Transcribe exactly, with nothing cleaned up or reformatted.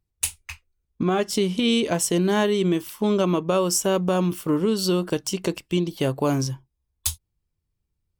Machi hii Arsenal imefunga mabao saba mfululizo katika kipindi cha kwanza.